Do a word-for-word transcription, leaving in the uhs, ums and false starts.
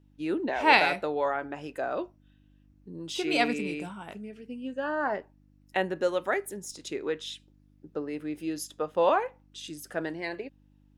You know hey. about the war on Mexico. And Give she, me everything you got. Give me everything you got. And the Bill of Rights Institute, which I believe we've used before. She's come in handy.